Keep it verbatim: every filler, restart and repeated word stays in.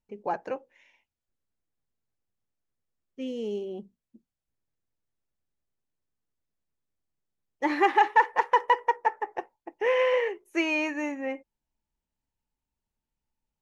veinticuatro. Sí. Sí, sí, sí.